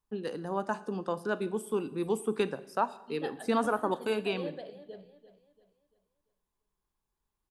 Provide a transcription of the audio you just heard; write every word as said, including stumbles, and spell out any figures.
ال اللي هو تحت المتوسطة بيبصوا ل بيبصوا كده صح؟ بيبقى لأ، في نظرة كمان طبقية الحياة جامد. بقت جنب